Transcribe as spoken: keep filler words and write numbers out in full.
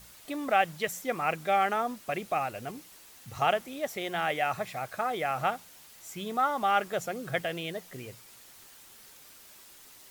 किं राज्यस्य मार्गाणां परिपालनं भारतीयसेनायाः शाखायाः सीमामार्गसङ्घटनेन क्रियते।